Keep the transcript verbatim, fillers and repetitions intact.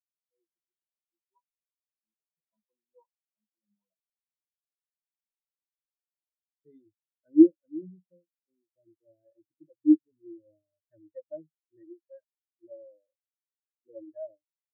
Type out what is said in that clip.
están poniendo bastante de moda. Sí, a mí, a mí me gusta en cuanto a el tipo de pulsos y de camisetas, me gusta lo, lo delgado.